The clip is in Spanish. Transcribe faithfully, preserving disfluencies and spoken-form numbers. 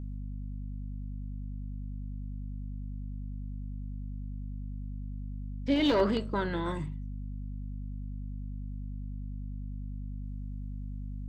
Sí, lógico, no.